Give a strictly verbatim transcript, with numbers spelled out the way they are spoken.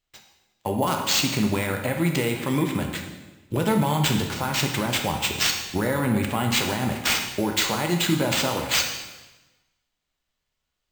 A watch she can wear every day for movement. Whether mom's into classic dress watches, rare and refined ceramics, or tried and true bestsellers,